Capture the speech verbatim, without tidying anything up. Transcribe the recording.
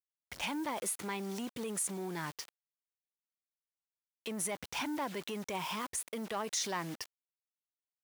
September ist mein Lieblingsmonat. Im September beginnt der Herbst in Deutschland.